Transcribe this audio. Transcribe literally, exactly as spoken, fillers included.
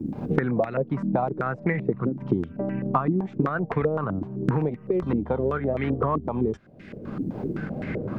Film बाला की star cast ने शिरकत की। आयुष्मान खुराना, भूमि पेडनेकर और यामी गौतम ने